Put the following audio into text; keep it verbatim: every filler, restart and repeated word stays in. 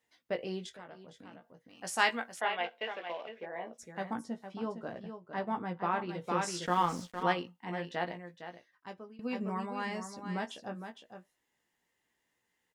but age caught up with me. Aside from Aside my physical my appearance, appearance, I want to feel, want good. To feel good. I want my body, want my to, body feel strong, to feel strong, light, energetic. energetic. I believe we've I believe normalized, normalized much of much of